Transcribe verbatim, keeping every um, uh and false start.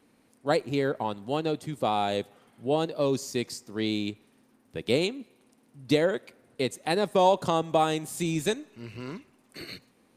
right here on one oh two point five, one oh six point three. The Game. Derek, it's N F L Combine season. Mm-hmm.